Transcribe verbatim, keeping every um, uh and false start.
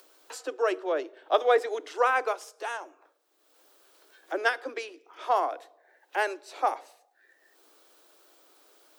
to break away. Otherwise, it will drag us down. And that can be hard and tough.